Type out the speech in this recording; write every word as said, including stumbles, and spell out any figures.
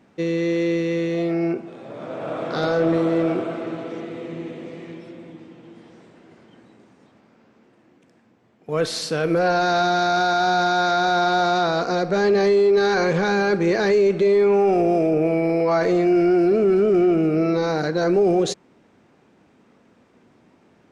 آمين. والسماء بنيناها بأيد وإنا لموسى